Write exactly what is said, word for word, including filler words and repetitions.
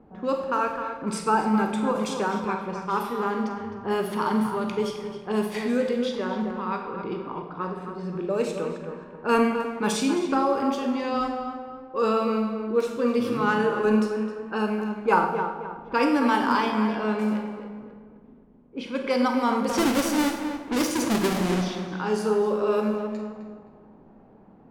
Naturpark, und zwar im Natur- und Sternpark Westhaveland, äh, verantwortlich äh, für den Sternpark und eben auch gerade für diese Beleuchtung. Ähm, Maschinenbauingenieur ähm, ursprünglich mal und ähm, ja, steigen wir mal ein. Ähm, ich würde gerne noch mal ein bisschen wissen, wie ist es mit den Menschen? Also ähm,